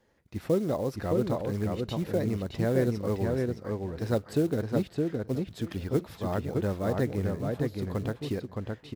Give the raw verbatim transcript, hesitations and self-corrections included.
Die folgende Ausgabe taucht ein wenig tiefer in die Materie des Euro. Deshalb zögert nicht und sich bezüglich Rückfragen oder weitergehender zu kontaktieren.